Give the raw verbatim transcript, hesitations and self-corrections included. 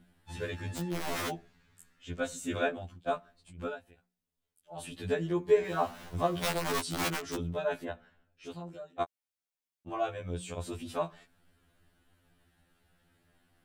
qui valait que dix millions d'euros. Je sais pas si c'est vrai, mais en tout cas, c'est une bonne affaire. Ensuite, Danilo Pereira, vingt-trois ans aussi, même chose, bonne affaire. Je suis en train de regarder. Ah, voilà, même sur SoFIFA.